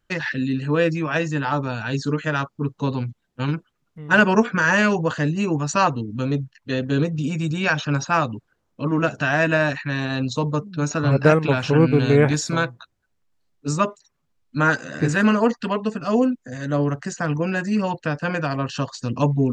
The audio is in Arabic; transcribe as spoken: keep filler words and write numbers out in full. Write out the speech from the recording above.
رايح للهوايه دي وعايز يلعبها، عايز يروح يلعب كره قدم، تمام. انا مم. بروح معاه وبخليه وبساعده، بمد بمد ايدي ليه عشان اساعده. اقول له لا تعالى احنا نظبط اه، مثلا ده اكل المفروض عشان اللي يحصل. جسمك. بالظبط. مع زي تف... ما انا قلت برضو في الاول، آه، لو ركزت على الجمله دي، هو بتعتمد على الشخص الاب